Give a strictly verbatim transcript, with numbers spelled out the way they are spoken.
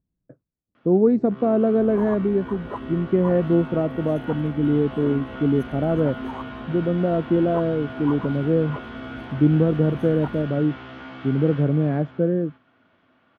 तो वही सबका अलग अलग है। अभी जैसे जिनके है दोस्त रात को बात करने के लिए तो उसके लिए ख़राब है, जो बंदा अकेला है उसके लिए तो मज़े। दिन भर घर पे रहता है भाई, दिन भर घर में ऐश करे,